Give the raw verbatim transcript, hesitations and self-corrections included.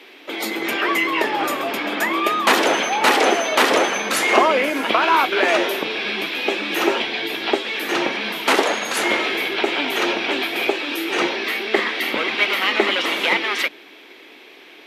¡Soy imparable!